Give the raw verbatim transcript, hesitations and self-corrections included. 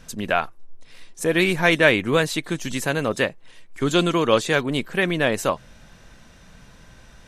습니다. 세르히 하이다이 루안시크 주지사는 어제 교전으로 러시아군이 크레미나에서